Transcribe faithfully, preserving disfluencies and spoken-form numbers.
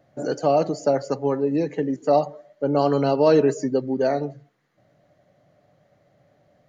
از اطاعت و سرسپردگی کلیسا به نان و نوایی رسیده بودند